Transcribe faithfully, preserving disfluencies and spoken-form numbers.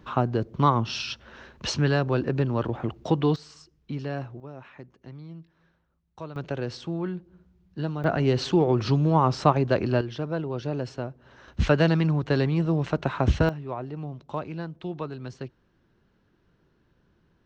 أحد اثناشر. بسم الله والابن والروح القدس إله واحد أمين. قال متى الرسول لما رأى يسوع الجموع صعد إلى الجبل وجلس، فدنا منه تلاميذه وفتح فاه يعلمهم قائلا طوبى للمساكين